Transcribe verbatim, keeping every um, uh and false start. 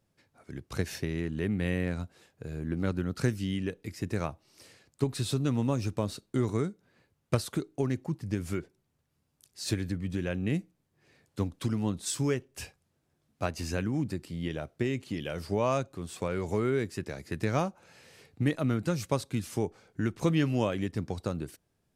Le préfet, les maires, euh, le maire de notre ville, et cetera. Donc ce sont des moments, je pense, heureux parce qu'on écoute des vœux. C'est le début de l'année, donc tout le monde souhaite, pas des jaloux, qu'il y ait la paix, qu'il y ait la joie, qu'on soit heureux, et cetera, et cetera. Mais en même temps, je pense qu'il faut, le premier mois, il est important de